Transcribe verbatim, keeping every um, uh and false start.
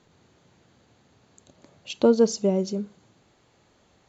что за связи